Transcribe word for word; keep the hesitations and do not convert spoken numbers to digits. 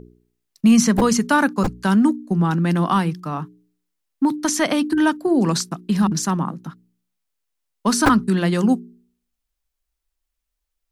niin se voisi tarkoittaa nukkumaan menoaikaa, mutta se ei kyllä kuulosta ihan samalta. Osaan kyllä jo lukea.